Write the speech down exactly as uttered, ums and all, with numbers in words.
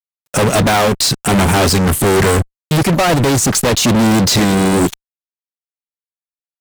about, I don't know, housing or food, or you can buy the basics that you need to